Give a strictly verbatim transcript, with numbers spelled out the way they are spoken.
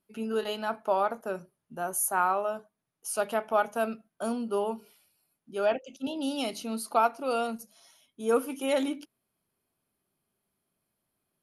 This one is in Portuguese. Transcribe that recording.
pendurei na porta da sala, só que a porta andou. E eu era pequenininha, tinha uns quatro anos. E eu fiquei ali